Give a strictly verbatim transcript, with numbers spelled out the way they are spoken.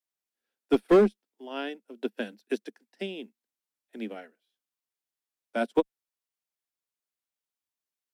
The first line of defense is to contain any virus. That's what